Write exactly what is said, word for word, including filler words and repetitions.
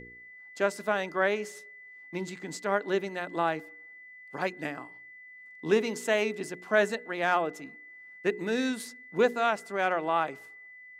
Justifying grace means you can start living that life right now. Living saved is a present reality that moves with us throughout our life.